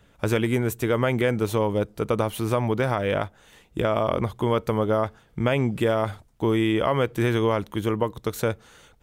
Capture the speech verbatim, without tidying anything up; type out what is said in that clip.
aga see oli kindlasti ka mängija enda soov, et ta tahab seda sammu teha ja, ja noh, kui võtame ka mängija kui ameti seisukohalt, kui sul pakutakse